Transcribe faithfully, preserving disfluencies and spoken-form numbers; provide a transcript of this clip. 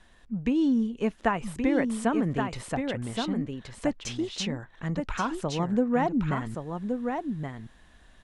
Be, if thy spirit summon thee to such a mission, the teacher and apostle of the red men.